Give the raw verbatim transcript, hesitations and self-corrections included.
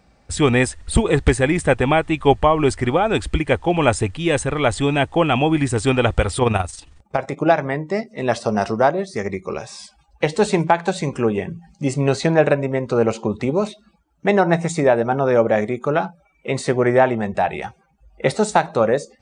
Su especialista temático Pablo Escribano explica cómo la sequía se relaciona con la movilización de las personas, particularmente en las zonas rurales y agrícolas. Estos impactos incluyen disminución del rendimiento de los cultivos, menor necesidad de mano de obra agrícola e inseguridad alimentaria. Estos factores